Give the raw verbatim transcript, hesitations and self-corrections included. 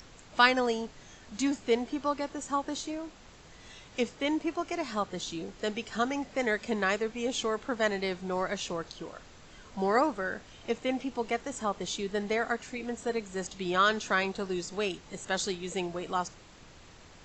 Finally, do thin people get this health issue? If thin people get a health issue, then becoming thinner can neither be a sure preventative nor a sure cure. Moreover, if thin people get this health issue, then there are treatments that exist beyond trying to lose weight, especially using weight loss